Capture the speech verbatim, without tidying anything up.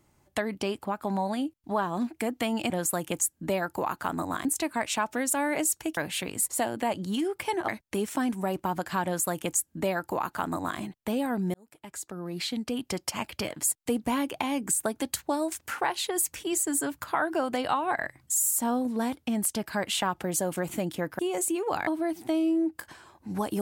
Third date guacamole? Well, good thing it was like it's their guac on the line. Instacart shoppers are as picky groceries, so that you can order. They find ripe avocados like it's their guac on the line. They are milk expiration date detectives. They bag eggs like the twelve precious pieces of cargo they are. So let Instacart shoppers overthink your crazy as you are. Overthink what you'll